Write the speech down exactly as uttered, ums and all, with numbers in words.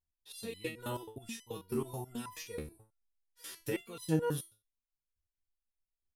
se jednou už po druhou návštěvu. Triko se nez...